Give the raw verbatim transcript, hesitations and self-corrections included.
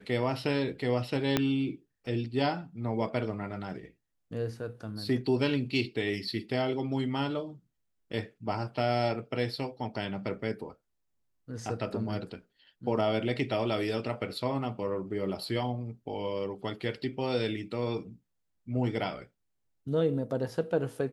que va a ser, que va a ser él, él ya no va a perdonar a nadie. Si Exactamente. tú delinquiste e hiciste algo muy malo, es- vas a estar preso con cadena perpetua hasta tu Exactamente. muerte, por haberle quitado la vida a otra persona, por violación, por cualquier tipo de delito muy grave. No, y me parece perfecto